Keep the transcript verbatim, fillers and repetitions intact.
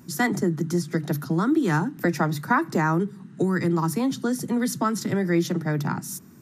sent to the District of Columbia for Trump's crackdown, or in Los Angeles in response to immigration protests.